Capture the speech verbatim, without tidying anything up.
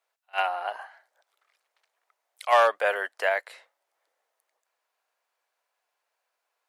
uh, are a better deck.